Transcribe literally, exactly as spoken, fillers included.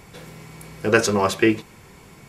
Now that's a nice pig.